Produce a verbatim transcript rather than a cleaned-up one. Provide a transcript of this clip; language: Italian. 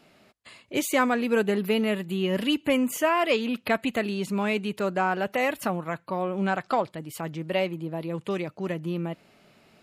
E siamo al libro del venerdì, Ripensare il capitalismo, edito da La Terza, un raccol- una raccolta di saggi brevi di vari autori a cura di Maria